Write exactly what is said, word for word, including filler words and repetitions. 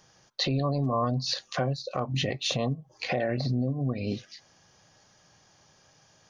Tillemont's first objection carried no weight.